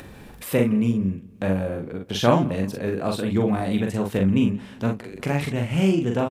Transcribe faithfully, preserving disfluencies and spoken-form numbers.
feminien uh, persoon bent, uh, als een jongen en je bent heel feminien, dan k- krijg je de hele dag